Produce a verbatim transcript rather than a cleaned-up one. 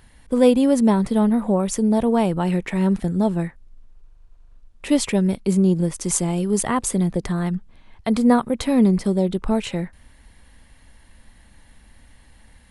The lady was mounted on her horse and led away by her triumphant lover. Tristram, it is needless to say, was absent at the time, and did not return until their departure.